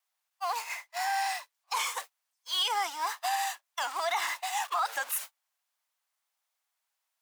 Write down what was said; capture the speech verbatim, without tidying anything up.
いいわよ。ほら、もっとつ